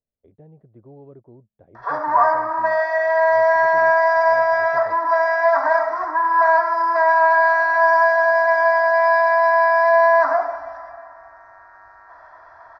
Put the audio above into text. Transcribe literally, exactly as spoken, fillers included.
Titanic దిగువ వరకు dive